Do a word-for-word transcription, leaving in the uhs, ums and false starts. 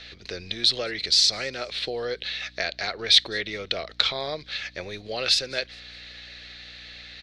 the newsletter. You can sign up for it at at risk radio dot com, and we want to send that